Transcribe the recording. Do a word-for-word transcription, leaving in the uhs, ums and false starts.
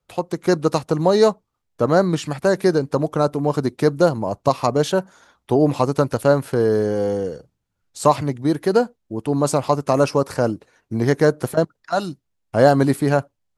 تحط الكبده تحت الميه. تمام، مش محتاجه كده. انت ممكن هتقوم واخد الكبده مقطعها يا باشا، تقوم حاططها انت فاهم في صحن كبير كده، وتقوم مثلا حاطط عليها شويه خل، لان هي كده انت فاهم الخل هيعمل ايه فيها.